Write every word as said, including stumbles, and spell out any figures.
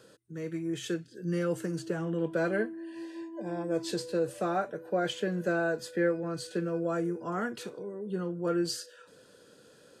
maybe you should nail things down a little better. Uh, that's just a thought, a question that Spirit wants to know why you aren't, or, you know, what is,